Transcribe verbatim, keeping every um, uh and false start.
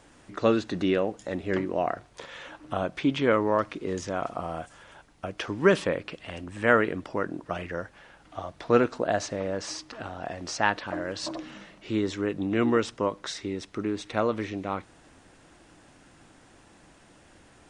You closed a deal, and here you are. Uh, P J O'Rourke is a, a, a terrific and very important writer, a political essayist uh, and satirist. He has written numerous books. He has produced television documentaries.